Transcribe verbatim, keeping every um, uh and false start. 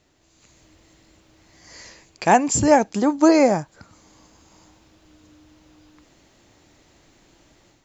концерт любэ